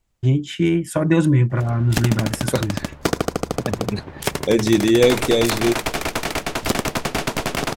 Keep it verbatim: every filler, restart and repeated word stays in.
A gente, só Deus mesmo para nos livrar dessas coisas. Eu diria que às vezes